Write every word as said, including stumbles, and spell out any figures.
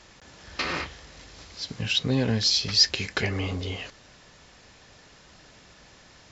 смешные российские комедии